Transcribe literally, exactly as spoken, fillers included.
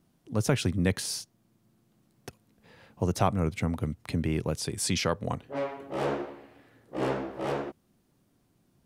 let's actually nix, well, the top note of the drum can, can be, let's see, C sharp one.